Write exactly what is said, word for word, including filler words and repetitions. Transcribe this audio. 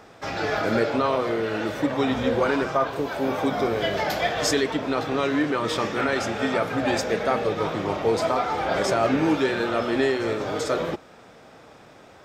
Et maintenant, euh, le football libanais n'est pas trop trop foot. Euh, c'est l'équipe nationale, oui, mais en championnat, ils se disent qu'il n'y a plus de spectacle, donc ils ne vont pas au stade. Et c'est à nous de l'amener euh, au stade.